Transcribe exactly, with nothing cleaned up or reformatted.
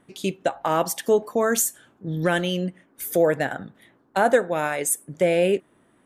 keep the obstacle course running for them. Otherwise, they